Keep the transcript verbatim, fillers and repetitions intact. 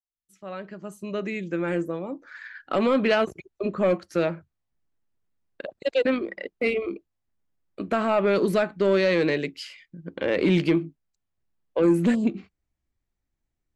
falan kafasında değildim her zaman. Ama biraz gözüm korktu. Benim şeyim daha böyle uzak doğuya yönelik e, ilgim. O yüzden